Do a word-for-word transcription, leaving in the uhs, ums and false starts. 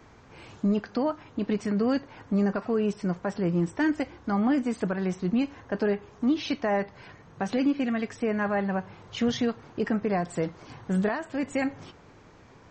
Никто не претендует ни на какую истину в последней инстанции, но мы здесь собрались с людьми, которые не считают последний фильм Алексея Навального чушью и компиляцией. Здравствуйте!